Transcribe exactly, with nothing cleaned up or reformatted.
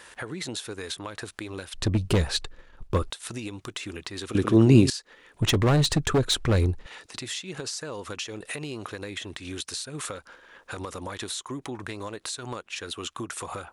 Her reasons for this might have been left to be guessed, but for the importunities of a little niece, which obliged her to explain that if she herself had shown any inclination to use the sofa, her mother might have scrupled being on it so much as was good for her.